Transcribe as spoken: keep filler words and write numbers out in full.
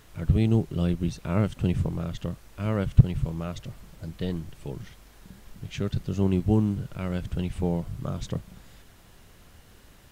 Arduino libraries R F twenty-four master, R F twenty-four master, and then folders. Make sure that there's only one R F twenty-four master